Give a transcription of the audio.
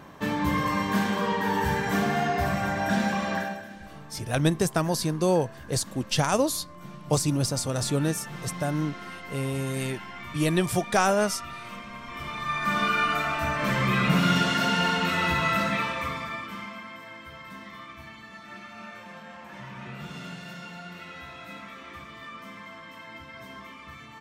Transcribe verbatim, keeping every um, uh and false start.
Si realmente estamos siendo escuchados o si nuestras oraciones están eh, bien enfocadas.